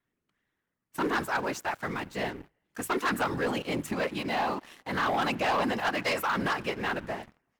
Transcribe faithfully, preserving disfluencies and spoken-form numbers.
Sometimes I wish that for my gym, because sometimes I'm really into it, you know, and I want to go, and then other days I'm not getting out of bed.